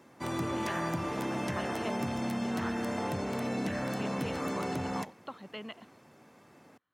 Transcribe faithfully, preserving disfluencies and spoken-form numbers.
Siihen helpoin se auttoi, et ei ne